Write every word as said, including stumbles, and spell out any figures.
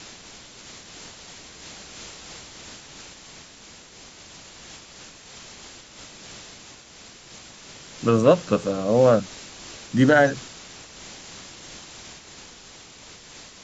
بالظبط. فهو دي بقى